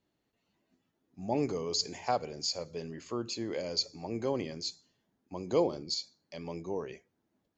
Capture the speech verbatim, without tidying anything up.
Mungo's inhabitants have been referred to as Mungonians, Mungoans and Mungori.